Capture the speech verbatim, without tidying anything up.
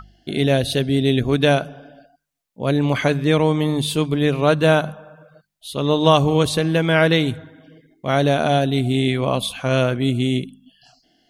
إلى سبيل الهدى والمحذر من سبل الردى، صلى الله وسلم عليه وعلى آله وأصحابه